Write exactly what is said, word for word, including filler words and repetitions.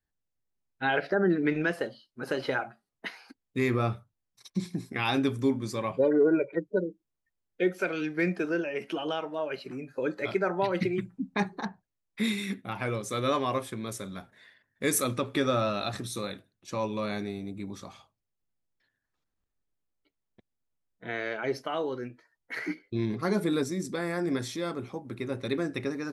انا عرفتها من من مثل مثل شعبي. ليه بقى؟ عندي فضول ده بصراحة. بيقول لك اكسر اكسر البنت ضلع يطلع لها اربعة وعشرين، فقلت اكيد اربعة وعشرين. آه حلو، بس انا لا ما اعرفش المثل ده. اسأل طب كده. اخر سؤال ان شاء الله يعني نجيبه صح. آه عايز تعوض انت. مم، حاجة في اللذيذ بقى يعني، مشيها بالحب كده، تقريبا انت كده كده